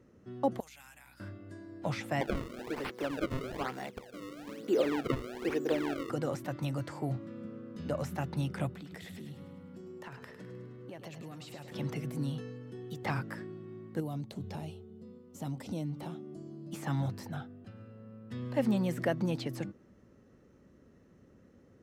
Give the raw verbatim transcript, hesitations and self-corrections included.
o pożarach, o Szwedu, który splądrzył ułamek i o ludzie, którzy bronili go do ostatniego tchu, do ostatniej kropli krwi. Tak, ja też byłam świadkiem tych dni. I tak, byłam tutaj, zamknięta i samotna. Pewnie nie zgadniecie, co